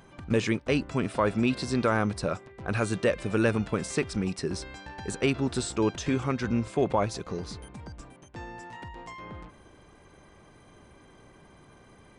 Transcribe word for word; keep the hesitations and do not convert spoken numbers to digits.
measuring eight point five meters in diameter and has a depth of eleven point six meters, is able to store two hundred four bicycles.